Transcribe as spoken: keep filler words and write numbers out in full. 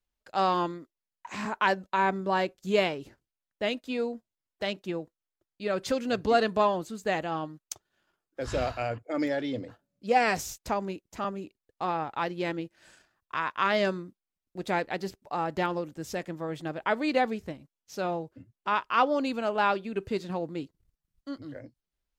um, I, I'm like, yay. Thank you. Thank you. You know, Children of Blood and Bones. Who's that? Um, That's uh, uh, Tommy Adeyemi. Yes, Tommy Tommy uh, Adeyemi. I, I am, which I, I just uh, downloaded the second version of it. I read everything. So I, I won't even allow you to pigeonhole me. Mm-mm. Okay.